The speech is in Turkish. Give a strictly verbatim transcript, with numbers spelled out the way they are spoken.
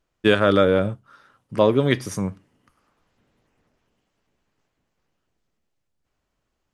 diye hala ya. Dalga mı geçiyorsun?